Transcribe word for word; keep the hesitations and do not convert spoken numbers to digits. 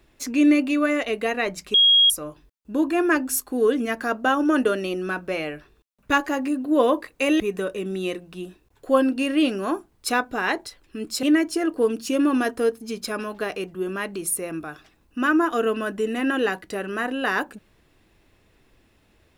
Gi ne giweyo e garaj kiuso. Buge mag skul nyaka baw mondo onen maber. Paka gi guok el pidho e miergi. Kuon gi ring'o, chapat, mchele gin achiel kuom chiemo mathoth ji chamoga e dwe mar Disemba. Mama oromo dhi neno laktar mar lak.